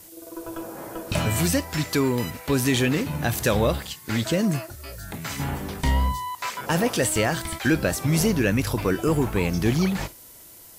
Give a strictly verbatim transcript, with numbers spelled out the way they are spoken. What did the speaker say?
Vous êtes plutôt pause déjeuner, after work, week-end? Avec la Seart, le pass musée de la métropole européenne de Lille,